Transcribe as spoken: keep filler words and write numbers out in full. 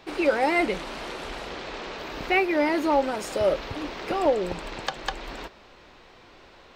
Look at your head. In fact, your head's all messed up. Go.